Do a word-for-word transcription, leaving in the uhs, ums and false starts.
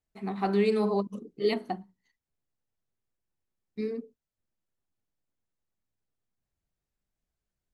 احنا محضرينه وهو لفة. مم.